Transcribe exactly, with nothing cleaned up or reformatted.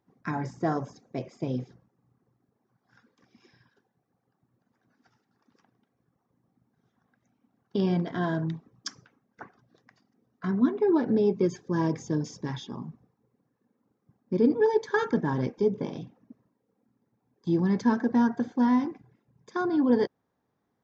ourselves safe. And um, I wonder what made this flag so special. They didn't really talk about it, did they? Do you want to talk about the flag? Tell me what are the